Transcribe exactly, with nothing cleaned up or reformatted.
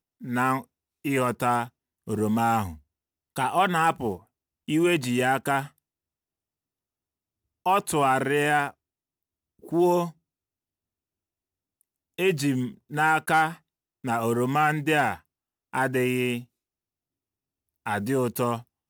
na ịghọta oroma ahụ. Ka ọ na-apụ, iwe ji ya aka. Ọ tụgharịa kwuo, eji m n'aka na oroma ndị a adịghị adị ụtọ